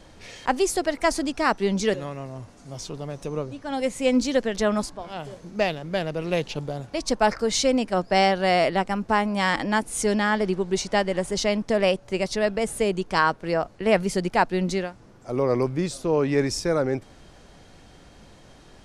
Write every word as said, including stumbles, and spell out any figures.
Ha visto per caso Di Caprio in giro? No, no, no, assolutamente proprio. Dicono che sia in giro per già uno spot. Eh, bene, bene, per Lecce, bene. Lecce palcoscenico per la campagna nazionale di pubblicità della seicento elettrica, ci dovrebbe essere Di Caprio. Lei ha visto Di Caprio in giro? Allora, l'ho visto ieri sera mentre